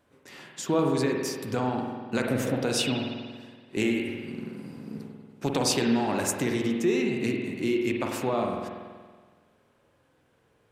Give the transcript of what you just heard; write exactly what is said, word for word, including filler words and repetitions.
Soit vous êtes dans la confrontation et potentiellement la stérilité et, et, et parfois